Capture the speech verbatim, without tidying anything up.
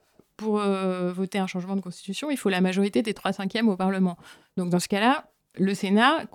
pour euh, voter un changement de constitution, il faut la majorité des trois cinquièmes au Parlement. Donc dans ce cas-là, le Sénat